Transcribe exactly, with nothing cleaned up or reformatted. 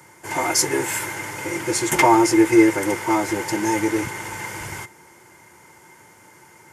positive. Okay, this is positive here. If I go positive to negative,